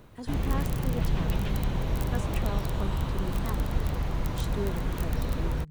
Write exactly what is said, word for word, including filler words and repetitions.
As we passed through the town, Cousin Charles pointed to the academy, which stood in the